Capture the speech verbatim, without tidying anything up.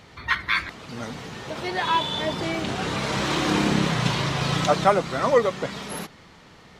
तो फिर आप ऐसे अच्छा लगता है ना गोलगप्पे।